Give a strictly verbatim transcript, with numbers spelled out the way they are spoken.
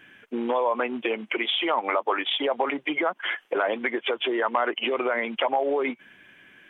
nuevamente en prisión la policía política, la gente que se hace llamar Jordan en Camagüey,